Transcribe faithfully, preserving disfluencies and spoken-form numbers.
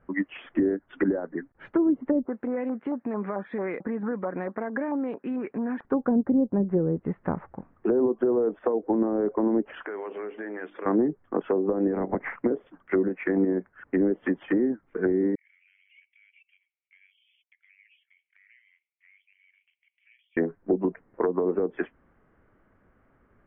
логические взгляды. Что вы считаете приоритетным в вашей предвыборной программе и на что конкретно делаете ставку? Лейло делает ставку на экономическое возрождение страны, на создание рабочих мест, привлечение инвестиций и будут продолжаться